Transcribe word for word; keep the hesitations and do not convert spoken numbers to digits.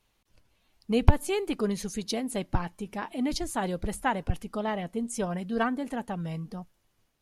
Nei pazienti con insufficienza epatica è necessario prestare particolare attenzione durante il trattamento.